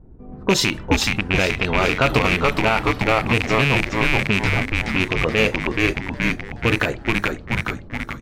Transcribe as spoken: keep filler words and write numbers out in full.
少しお聞きづらい点はあるかと思いますが、現地での雰囲気ということで、ご理解、ご理解、ご理解。